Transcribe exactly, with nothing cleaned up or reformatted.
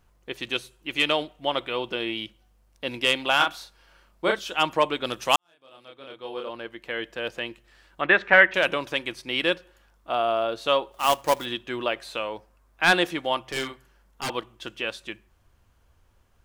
If you just if you don't want to go the in-game labs, which I'm probably gonna try, but I'm not gonna go it on every character. I think on this character I don't think it's needed, uh, so I'll probably do like so. And if you want to, I would suggest you